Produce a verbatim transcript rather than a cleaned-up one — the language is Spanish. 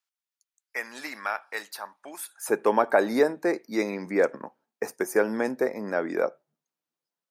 En Lima, el champús se toma caliente y en invierno, especialmente en Navidad.